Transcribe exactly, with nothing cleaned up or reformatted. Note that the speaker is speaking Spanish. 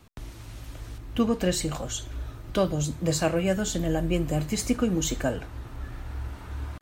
Tuvo tres hijos, todos desarrollados en el ambiente artístico y musical.